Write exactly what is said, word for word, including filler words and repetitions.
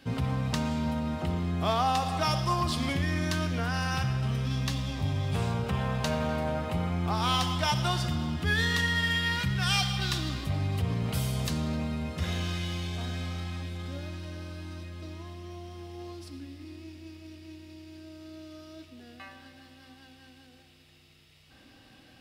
I've got those midnight blues. I've got those midnight blues. I've got those midnight